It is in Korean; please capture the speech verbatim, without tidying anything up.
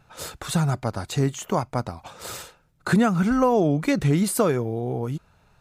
부산 앞바다, 제주도 앞바다 그냥 흘러오게 돼 있어요.